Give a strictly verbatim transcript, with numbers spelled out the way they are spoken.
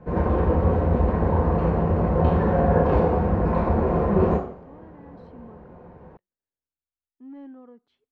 Nenorocit